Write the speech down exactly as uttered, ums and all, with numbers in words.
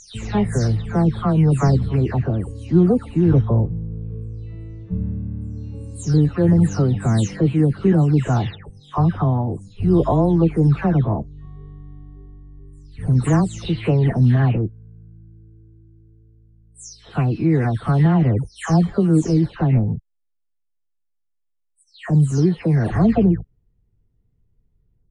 Hi sir, by Tanya Bardsley Echoes. You look beautiful. Ruth Women Postcard says you a keto gosh. All tall, you all look incredible. Congrats to Shane and Maddie. Saira Carnated, absolutely stunning. And Blue Singer Anthony.